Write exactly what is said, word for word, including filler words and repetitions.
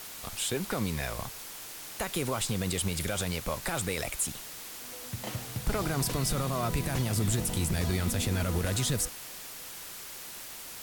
O, szybko minęło. Takie właśnie będziesz mieć wrażenie po każdej lekcji. Program sponsorowała piekarnia Zubrzyckiej znajdująca się na rogu Radziszewskiego.